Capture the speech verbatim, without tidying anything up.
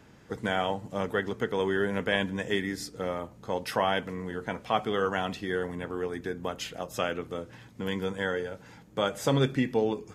with now, uh, Greg LaPiccola. We were in a band in the eighties uh, called Tribe, and we were kind of popular around here, and we never really did much outside of the New England area. But some of the people